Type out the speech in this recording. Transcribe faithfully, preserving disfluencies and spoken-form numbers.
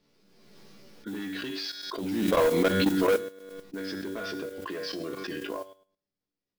Les Kriegs, conduits par McGillivray, n'acceptaient pas cette appropriation de leur territoire.